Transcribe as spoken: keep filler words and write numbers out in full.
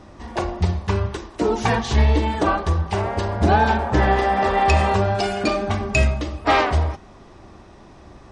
Tout cherchera me plaire.